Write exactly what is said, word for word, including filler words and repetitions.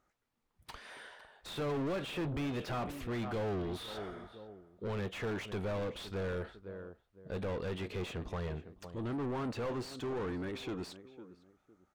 So what should be the top three goals when a church develops their adult education plan? Well, number one, tell the story. Make sure the